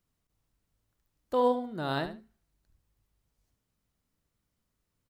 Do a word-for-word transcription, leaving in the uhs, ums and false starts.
东南